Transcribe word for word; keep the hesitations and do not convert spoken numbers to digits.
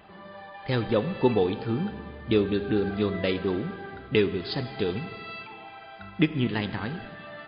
Theo giống của mỗi thứ đều được đường nhuần đầy đủ, đều được sanh trưởng. Đức Như Lai nói,